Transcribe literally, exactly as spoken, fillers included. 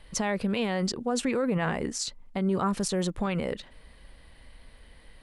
entire command was reorganized and new officers appointed.